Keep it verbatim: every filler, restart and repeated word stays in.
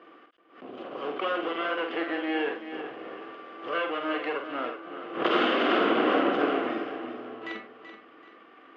औकात बनाए रखने के लिए बना के रखना